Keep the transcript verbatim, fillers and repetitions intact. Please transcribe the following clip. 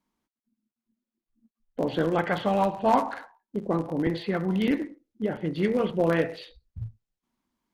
Poseu la cassola al foc i quan comenci a bullir hi afegiu els bolets.